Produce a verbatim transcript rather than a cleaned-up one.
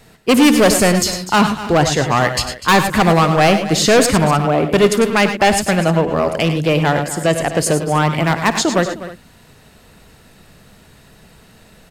If you've listened, oh, bless your heart. I've come a long way. The show's come a long way, but it's with my best friend in the whole world, Amy Gayheart. So that's episode one. And our actual birthday.